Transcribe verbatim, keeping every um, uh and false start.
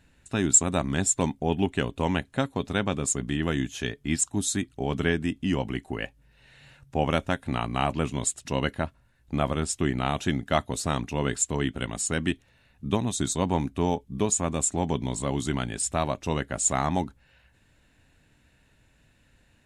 Staju sada mestom odluke o tome kako treba da se bivajuće iskusi, odredi i oblikuje. Povratak na nadležnost čoveka, na vrstu i način kako sam čovek stoji prema sebi, donosi sobom to do sada slobodno zauzimanje stava čoveka samog,